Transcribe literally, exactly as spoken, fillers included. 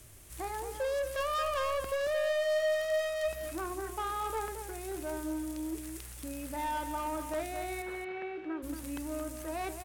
And she saw a from her father's prison. She vowed, Lord, beg she would set